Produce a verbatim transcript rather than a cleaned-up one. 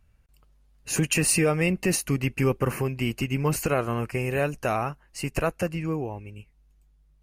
Successivamente studi più approfonditi dimostrarono che in realtà si tratta di due uomini.